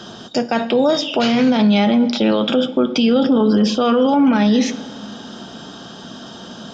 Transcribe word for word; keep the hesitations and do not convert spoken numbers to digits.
Cacatúas pueden dañar entre otros cultivos los de sorgo, maíz,